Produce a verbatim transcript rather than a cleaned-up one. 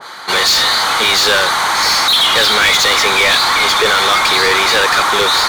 He's uh, he hasn't managed anything yet. He's been unlucky really. He's had a couple of